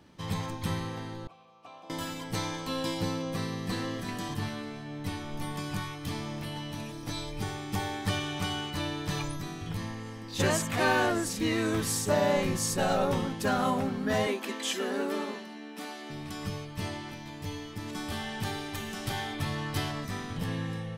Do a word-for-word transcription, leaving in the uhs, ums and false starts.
Just 'cause you say so, don't make it true.